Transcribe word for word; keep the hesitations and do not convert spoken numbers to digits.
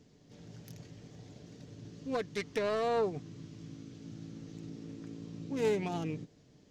Wadidaw. Wih, man.